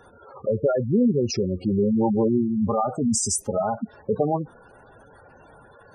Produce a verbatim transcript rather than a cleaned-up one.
Это один волчонок или у него брат или сестра. Это он